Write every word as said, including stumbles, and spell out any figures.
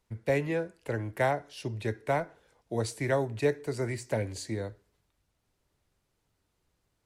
empènyer, trencar, subjectar o estirar objectes a distància.